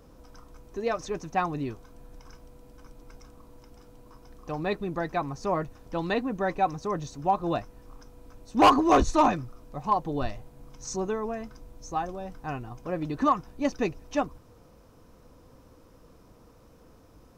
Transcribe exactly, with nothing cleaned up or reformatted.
To the outskirts of town with you. Don't make me break out my sword. Don't make me break out my sword. Just walk away. Just walk away, slime! Or hop away. Slither away? Slide away? I don't know. Whatever you do. Come on! Yes, pig! Jump!